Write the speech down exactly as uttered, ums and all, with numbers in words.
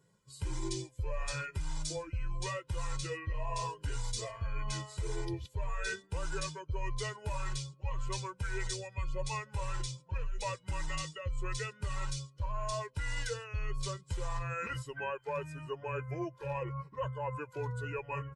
So fine, for you I done the longest line. It's so fine, I get back out and wine. Mash on my brain, you want mash on my mind. Make bad man out, that's where them nine. All B S and shine. Listen, my voice is my vocal. Lock off your phone to your man.